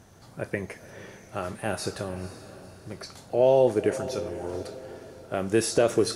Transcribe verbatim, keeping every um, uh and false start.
I think um, acetone makes all the difference in the world. Um, this stuff was